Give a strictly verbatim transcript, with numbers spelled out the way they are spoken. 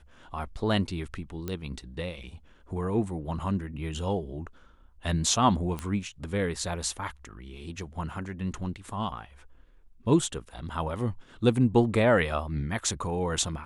are plenty of people living today who are over one hundred years old, and some who have reached the very satisfactory age of one hundred twenty-five. Most of them, however, live in Bulgaria, Mexico, or some